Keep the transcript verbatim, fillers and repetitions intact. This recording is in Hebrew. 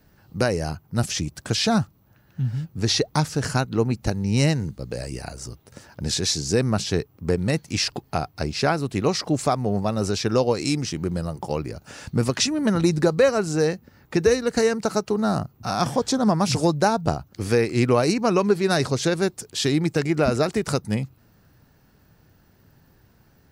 בעיה נפשית קשה. Mm-hmm. ושאף אחד לא מתעניין בבעיה הזאת. אני חושב שזה מה שבאמת, האישה הזאת היא לא שקופה במובן הזה שלא רואים שהיא במלנכוליה. מבקשים ממנה להתגבר על זה כדי לקיים את החתונה. האחות שלה ממש רודה בה. ואילו האמא לא מבינה, היא חושבת שאם היא תגיד לה, אז אל תתחתני,